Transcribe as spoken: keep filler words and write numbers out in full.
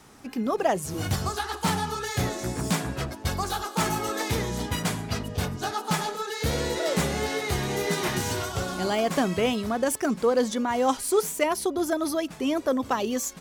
no Brasil. Ela é também uma das cantoras de maior sucesso dos anos oitenta no país,